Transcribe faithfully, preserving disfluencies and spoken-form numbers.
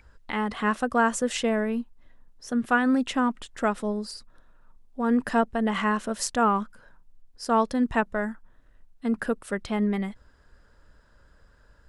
Add half a glass of sherry, some finely chopped truffles, one cup and a half of stock, salt and pepper, and cook for ten minutes.